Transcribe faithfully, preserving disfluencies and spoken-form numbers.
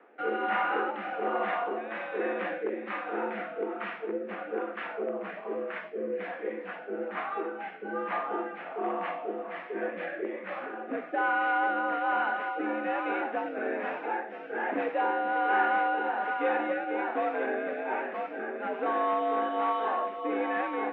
گریه میکنه